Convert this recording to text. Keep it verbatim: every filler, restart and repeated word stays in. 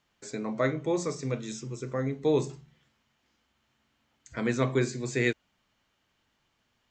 Você não paga imposto, acima disso você paga imposto. A mesma coisa se você